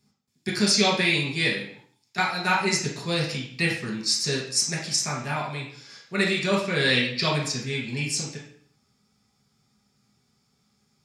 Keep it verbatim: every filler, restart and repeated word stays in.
because you're being you. That that is the quirky difference to make you stand out. I mean, whenever you go for a job interview, you need something